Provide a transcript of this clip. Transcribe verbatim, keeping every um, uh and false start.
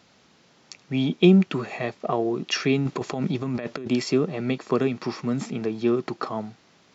we aim to have our train perform even better this year and make further improvements in the years to come